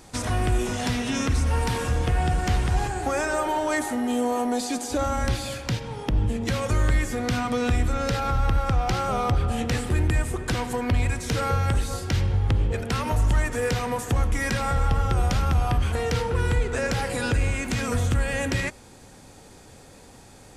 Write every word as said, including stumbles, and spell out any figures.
When I'm away from you, I miss your touch. You're the reason I believe in love. It's been difficult for me to trust, and I'm afraid that I'ma fuck it up. Ain't no way that I can leave you stranded.